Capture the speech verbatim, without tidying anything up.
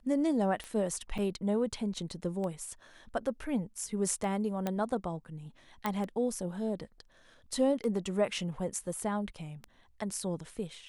Nilillo at first paid no attention to the voice, but the prince, who was standing on another balcony and had also heard it, turned in the direction whence the sound came and saw the fish.